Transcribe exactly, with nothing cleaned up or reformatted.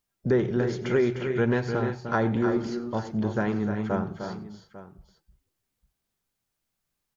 They illustrate Renaissance ideals of design in France.